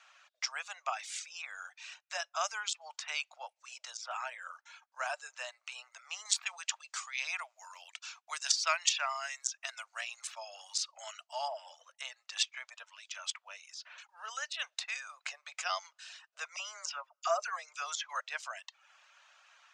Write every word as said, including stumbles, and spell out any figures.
driven by fear that others will take what we desire, rather than being the means through which we create a world where the sun shines and the rain falls on all in distributively just ways. Religion, too, can become the means of othering those who are different.